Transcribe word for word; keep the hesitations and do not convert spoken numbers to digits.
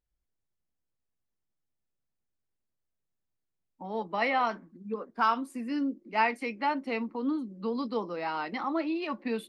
O bayağı yo- tam sizin gerçekten temponuz dolu dolu yani ama iyi yapıyorsunuz.